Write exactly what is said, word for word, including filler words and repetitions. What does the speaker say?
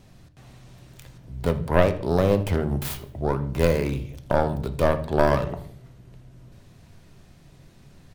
The bright lanterns were gay on the dark lawn.